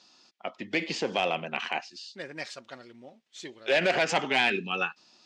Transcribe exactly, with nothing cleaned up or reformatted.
Από την Μπέκη σε βάλαμε να χάσεις. Ναι, δεν έχασα από κανένα λοιμό, σίγουρα. Δεν έχασα από κανένα λοιμό, αλλά